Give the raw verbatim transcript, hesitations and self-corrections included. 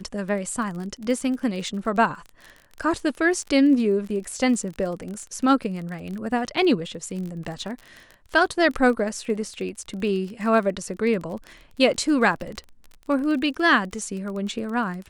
the very silent disinclination for Bath, caught the first dim view of the extensive buildings, smoking in rain, without any wish of seeing them better, felt their progress through the streets to be, however disagreeable, yet too rapid, or who would be glad to see her when she arrived.